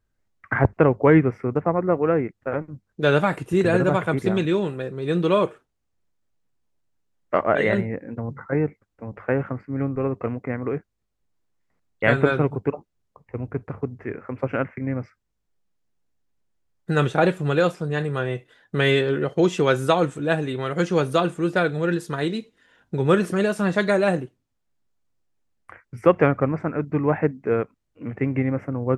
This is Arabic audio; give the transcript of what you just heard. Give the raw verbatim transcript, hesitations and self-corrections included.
حتى لو كويس بس دفع مبلغ قليل، فاهم؟ ده دفع كتير، لكن ده الاهلي دفع دفع كتير يا خمسين عم. مليون، م- مليون دولار. آه، آه، تخيل. يعني انت متخيل انت متخيل خمسين مليون دولار كان ممكن يعملوا ايه؟ يعني انت مثلا كان كنت كنت ممكن تاخد خمسة عشر ألف جنيه مثلا. انا مش عارف هما ليه اصلا يعني ما ما يروحوش يوزعوا الف... الاهلي ما يروحوش يوزعوا الفلوس دي على الجمهور الاسماعيلي. الجمهور الاسماعيلي اصلا هيشجع الاهلي. بالظبط، يعني كان مثلا ادوا الواحد آه، ميتين جنيه مثلا،